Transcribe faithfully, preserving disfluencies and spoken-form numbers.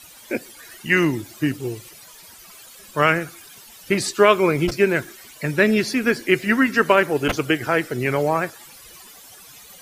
You people, right? He's struggling. He's getting there. And then you see this. If you read your Bible, there's a big hyphen. You know why?